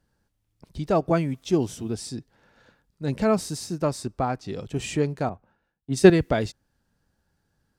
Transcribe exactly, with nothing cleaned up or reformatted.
提到关于救赎的事。那你看到十四到十八节、哦、就宣告以色列百姓